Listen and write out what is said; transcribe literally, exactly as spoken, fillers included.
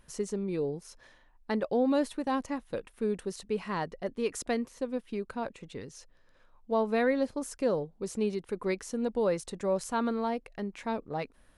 horses and mules, and almost without effort food was to be had at the expense of a few cartridges, while very little skill was needed for Griggs and the boys to draw salmon-like and trout-like